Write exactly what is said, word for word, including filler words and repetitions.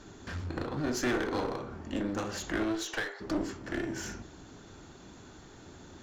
I want to say like oh industrial strength toothpaste